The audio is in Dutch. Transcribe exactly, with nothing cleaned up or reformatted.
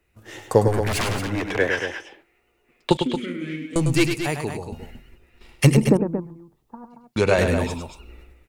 Kom op een manier terecht. Tot tot tot een dik eikelboom. En ik ben de rijden nog.